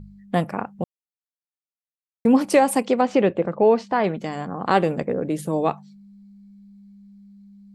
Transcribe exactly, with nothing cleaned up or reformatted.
なんか気持ちは先走るっていうかこうしたいみたいなのはあるんだけど理想は